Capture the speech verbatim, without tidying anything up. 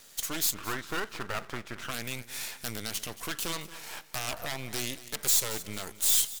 recent research about teacher training and the national curriculum uh, on the episode notes.